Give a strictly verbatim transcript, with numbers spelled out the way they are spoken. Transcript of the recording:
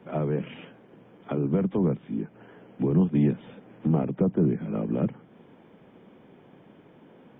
A ver, Alberto García, buenos días. Marta te dejará hablar.